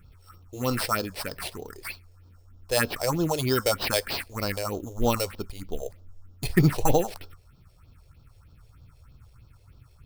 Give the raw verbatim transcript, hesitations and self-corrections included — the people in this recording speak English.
one-sided sex stories. That's, I only want to hear about sex when I know one of the people involved.